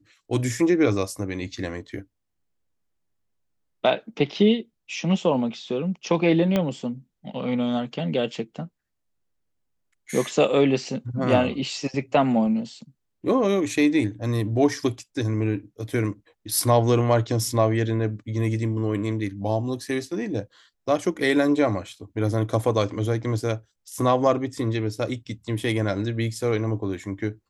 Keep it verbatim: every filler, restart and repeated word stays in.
O düşünce biraz aslında beni ikileme itiyor. Ben, peki şunu sormak istiyorum. Çok eğleniyor musun o oyun oynarken gerçekten? Yoksa öylesin yani Ha. işsizlikten mi oynuyorsun? Yok yok şey değil. Hani boş vakitte hani böyle atıyorum sınavlarım varken sınav yerine yine gideyim bunu oynayayım değil. Bağımlılık seviyesinde değil de daha çok eğlence amaçlı. Biraz hani kafa dağıtma. Özellikle mesela sınavlar bitince mesela ilk gittiğim şey genelde bilgisayar oynamak oluyor. Çünkü